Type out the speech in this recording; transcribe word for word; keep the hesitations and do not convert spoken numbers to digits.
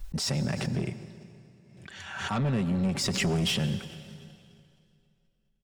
insane that can be. I'm in a unique situation